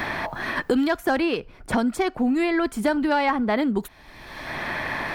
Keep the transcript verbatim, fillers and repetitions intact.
음력설이 전체 공휴일로 지정되어야 한다는 목